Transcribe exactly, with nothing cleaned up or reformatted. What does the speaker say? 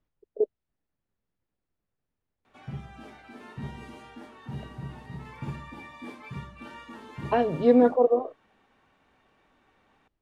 Ah, yo me acuerdo,